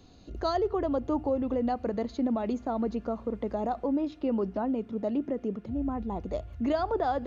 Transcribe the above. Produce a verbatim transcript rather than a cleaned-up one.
ಕಾಲಿಕೊಡ ಮತ್ತು ಕೋಲುಗಳನ್ನು ಪ್ರದರ್ಶನ ಮಾಡಿ ಸಾಮಾಜಿಕ ಹೋರಾಟಗಾರ ಉಮೇಶ್ ಕೆ ಮುದ್ನಾಳ್ ನೇತೃತ್ವದಲ್ಲಿ ಪ್ರತಿಭಟನೆ ಮಾಡಲಾಗಿದೆ. ಗ್ರಾಮದ